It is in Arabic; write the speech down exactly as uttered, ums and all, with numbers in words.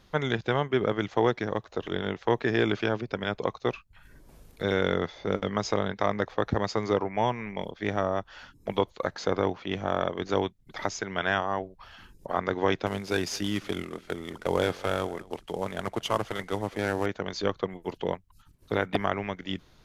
من الاهتمام بيبقى بالفواكه اكتر، لان الفواكه هي اللي فيها فيتامينات اكتر. آه، فمثلا انت عندك فاكهة مثلا زي الرمان، م- فيها مضاد أكسدة، وفيها بتزود بتحسن المناعة و... وعندك فيتامين زي سي في ال... في الجوافة والبرتقال. يعني أنا كنتش أعرف إن الجوافة فيها فيتامين سي أكتر من البرتقال، طلعت دي معلومة جديدة.